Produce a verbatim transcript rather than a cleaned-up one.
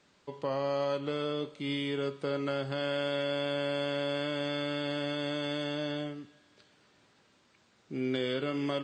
गोपाल कीर्तन है निर्मल